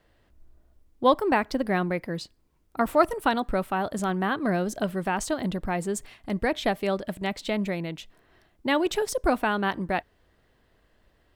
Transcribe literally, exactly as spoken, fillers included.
Welcome back to the Groundbreakers. Our fourth and final profile is on Matt Mrose of Revasto Enterprises and Brett Sheffield of Next Gen Drainage. Now, we chose to profile Matt and Brett